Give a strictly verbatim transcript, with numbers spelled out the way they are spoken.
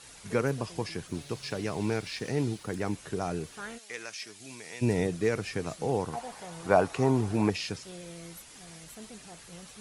גרה בחושך, מתוך שהיה אומר שאין הוא קיים כלל, אלא שהוא מעין העדר של האור, ועל כן הוא משס...